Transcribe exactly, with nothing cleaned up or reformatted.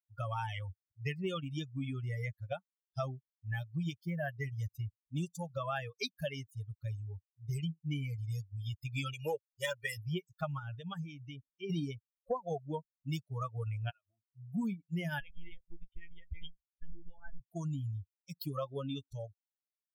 gawayo nderi yoririe ngui uria yekaga hau na ngui ikera nderi ati ni utonga wayo ikaritie ndukaiywo nderi ni yerire ngui itigio rimo yambethie ikamathe mahindi irie kwaga uguo ni kuragwo ni ng'aragu ngui ni yaregire kuthikiriria nderi na thutha wa thiku nini ikiuragwo ni utonga